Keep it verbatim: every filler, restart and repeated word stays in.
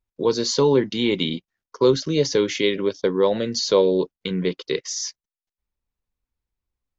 was a solar deity closely associated with the Roman Sol Invictus.